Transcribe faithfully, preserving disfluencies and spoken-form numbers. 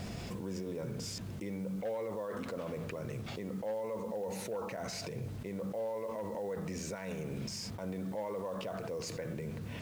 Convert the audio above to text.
resilience in all of our economic planning, in all of our forecasting, in all of our designs, and in all of our capital spending.